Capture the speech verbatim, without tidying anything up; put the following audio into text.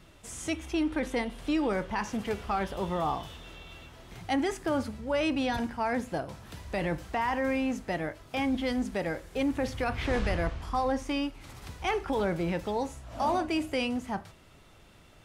sixteen percent fewer passenger cars overall. And this goes way beyond cars though. Better batteries, better engines, better infrastructure, better policy, and cooler vehicles. All of these things have